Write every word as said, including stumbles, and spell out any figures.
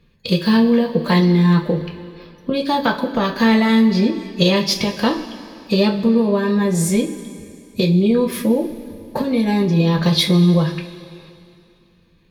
ekaawula ku kannaako. Kuliko akakopo aka langi eya kitaka, eya bbulu ow'amazzi, emmyufu ko ne langi eya kacungwa.